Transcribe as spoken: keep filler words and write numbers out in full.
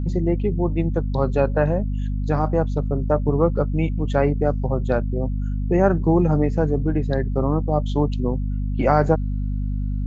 से लेके वो दिन तक पहुंच जाता है जहाँ पे आप सफलतापूर्वक अपनी ऊंचाई पे आप पहुंच जाते हो। तो यार गोल हमेशा जब भी डिसाइड करो ना तो आप सोच लो कि आज आप